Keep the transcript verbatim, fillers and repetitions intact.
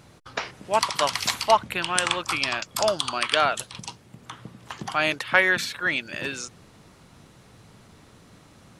What the fuck am I looking at? Oh my god. My entire screen is...